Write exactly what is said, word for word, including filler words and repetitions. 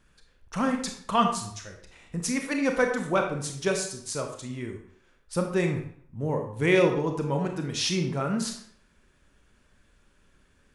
Try to concentrate and see if any effective weapon suggests itself to you. Something more available at the moment than machine guns.